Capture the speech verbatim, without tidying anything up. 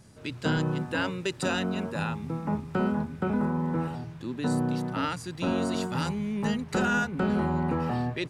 Betaniendamm, Betaniendamm, du bist die Straße, die sich wandeln kann.